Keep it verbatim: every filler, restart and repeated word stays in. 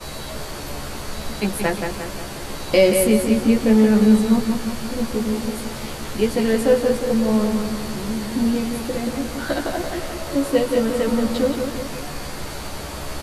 Exacto. Eh, sí, sí, sí, también lo mismo. Y ese beso es como muy extremo. No sé, se me hace mucho.